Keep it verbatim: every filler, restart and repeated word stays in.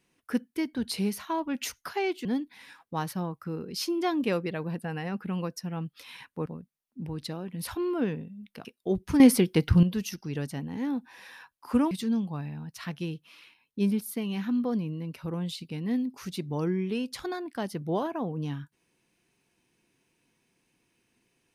그때 또 제 사업을 축하해 주는 와서 그 신장개업이라고 하잖아요. 그런 것처럼 뭐 뭐죠? 이런 선물 그러니까 오픈했을 때 돈도 주고 이러잖아요. 그런 해 주는 거예요. 자기 일생에 한 번 있는 결혼식에는 굳이 멀리 천안까지 뭐 하러 오냐.